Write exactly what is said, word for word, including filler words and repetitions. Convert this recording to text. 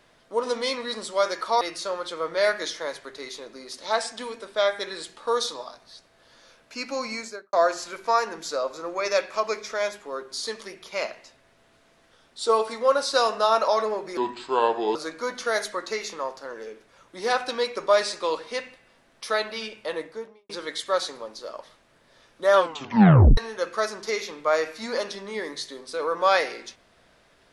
One of the main reasons why the car made so much of America's transportation, at least, has to do with the fact that it is personalized. People use their cars to define themselves in a way that public transport simply can't. So if we want to sell non-automobile travel as a good transportation alternative, we have to make the bicycle hip, trendy, and a good means of expressing oneself. Now, I attended a presentation by a few engineering students that were my age.